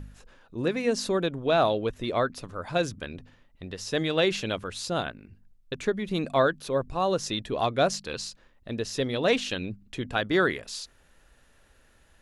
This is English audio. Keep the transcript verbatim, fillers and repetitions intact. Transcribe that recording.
Livia sorted well with the arts of her husband and dissimulation of her son, attributing arts or policy to Augustus and dissimulation to Tiberius.